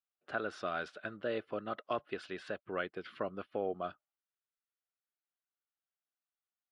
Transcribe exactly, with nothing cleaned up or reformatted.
italicized and therefore not obviously separated from the former.